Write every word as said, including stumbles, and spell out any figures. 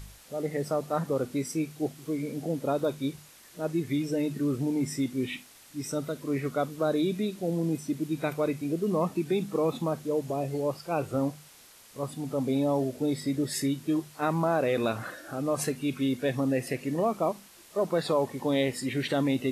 Vale ressaltar agora que esse corpo foi encontrado aqui na divisa entre os municípios de Santa Cruz do Capibaribe com o município de Taquaritinga do Norte, e bem próximo aqui ao bairro Oscarzão, próximo também ao conhecido sítio Amarela. A nossa equipe permanece aqui no local. Para o pessoal que conhece justamente